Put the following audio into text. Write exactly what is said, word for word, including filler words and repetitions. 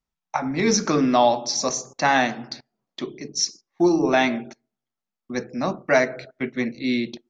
A musical note sustained to its full length, with no break between it.